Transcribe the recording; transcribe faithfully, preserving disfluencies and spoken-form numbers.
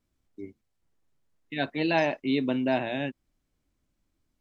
ये अकेला ये बंदा है।